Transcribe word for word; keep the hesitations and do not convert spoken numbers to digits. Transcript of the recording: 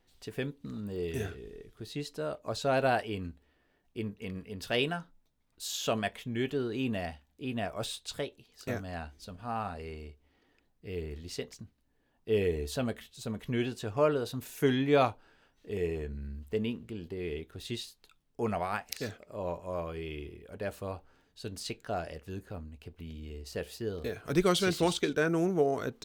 til femten øh, ja. kursister, og så er der en, en, en, en træner, som er knyttet, en af, en af os tre, som, ja. er, som har øh, øh, licensen, øh, som, er, som er knyttet til holdet, og som følger øh, den enkelte kursist undervejs, ja. og, og, øh, og derfor sådan sikrer, at vedkommende kan blive certificeret. Ja, og det kan også være en forskel. Der er nogen, hvor at,